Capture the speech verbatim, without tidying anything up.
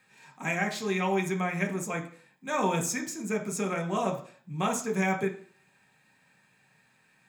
I actually always in my head was like, no, a Simpsons episode I love must have happened.